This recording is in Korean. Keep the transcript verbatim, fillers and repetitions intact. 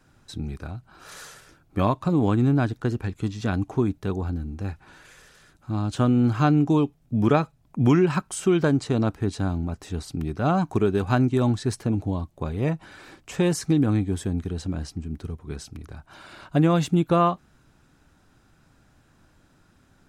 있습니다. 명확한 원인은 아직까지 밝혀지지 않고 있다고 하는데 아, 전 한국 물학, 물학술단체연합 회장 맡으셨습니다. 고려대 환경시스템공학과의 최승일 명예교수 연결해서 말씀 좀 들어보겠습니다. 안녕하십니까?